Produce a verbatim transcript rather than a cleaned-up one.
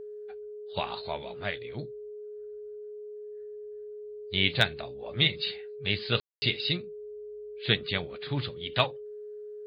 哗哗往外流。你站到我面前，没丝毫戒心，瞬间我出手一刀，